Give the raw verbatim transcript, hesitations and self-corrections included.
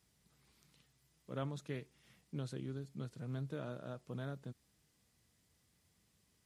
Oramos que nos ayudes nuestra mente a, a poner atención